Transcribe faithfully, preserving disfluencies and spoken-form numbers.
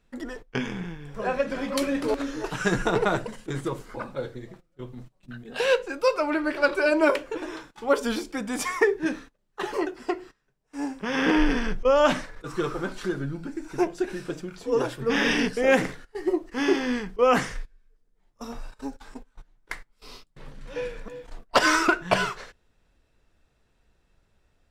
Arrête de rigoler, toi. Les enfoirés. C'est toi, t'as voulu m'éclater un œuf. Moi, je t'ai juste pété. Parce que la première, tu l'avais loupé. C'est pour ça qu'il est passé au-dessus. Oh, je pleurais.